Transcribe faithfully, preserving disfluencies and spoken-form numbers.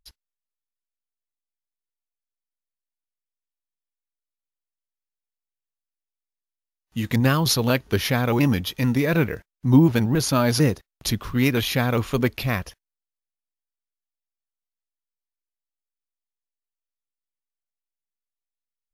You can now select the shadow image in the editor, move and resize it, to create a shadow for the cat.